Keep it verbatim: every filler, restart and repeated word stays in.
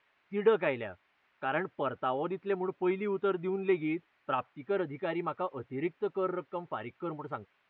तिडक आयल्या कारण परतावो दितले म्हूण पयलीं उतर दिवन लेगीत प्राप्तीकर अधिकारी म्हाका अतिरिक्त कर रक्कम फारीक कर म्हूण सांगता.